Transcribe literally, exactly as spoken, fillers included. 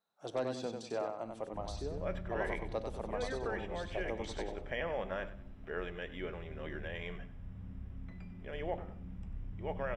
Es va llicenciar en farmàcia a la Facultat de Farmàcia de la Universitat de Barcelona.